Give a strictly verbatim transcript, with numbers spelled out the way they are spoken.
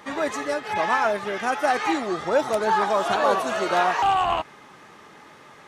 冰柜今天可怕的是，他在第五回合的时候才把自己的。